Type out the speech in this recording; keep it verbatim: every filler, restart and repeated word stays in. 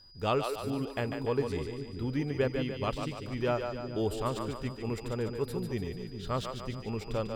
girls school and কলেজে দুদিনব্যাপী বার্ষিক ক্রীড়া ও সাংস্কৃতিক অনুষ্ঠানের প্রথম দিনে সাংস্কৃতিক অনুষ্ঠান